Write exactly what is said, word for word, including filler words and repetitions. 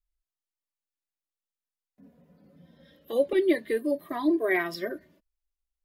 Open your Google Chrome browser